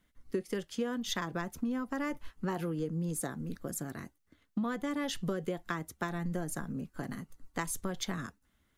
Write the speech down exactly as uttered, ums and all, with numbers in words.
دکتر کیان شربت می آورد و روی میزم می گذارد. مادرش با دقت براندازم می کند. دست پاچه‌ام.